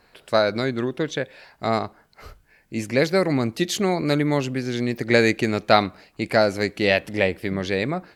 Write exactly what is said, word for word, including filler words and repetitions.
Това е едно, и другото е, че а, изглежда романтично, нали, може би за жените, гледайки натам и казвайки, ето, гледай какви мъже има,